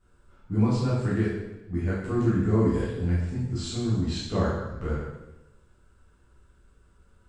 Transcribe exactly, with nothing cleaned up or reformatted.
We must not forget we have further to go yet, and I think the sooner we start, the better.